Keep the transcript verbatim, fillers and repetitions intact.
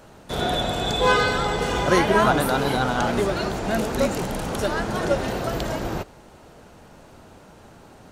अरे इकडे जाणे जाणे जाणे